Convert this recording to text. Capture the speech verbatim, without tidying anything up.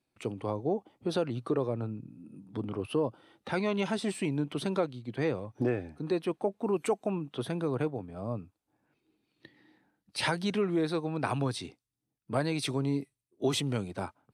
정도 하고 회사를 이끌어가는 분으로서 당연히 하실 수 있는 또 생각이기도 해요. 네. 근데 저 거꾸로 조금 더 생각을 해보면 자기를 위해서 그러면 나머지 만약에 직원이 오십 명이다.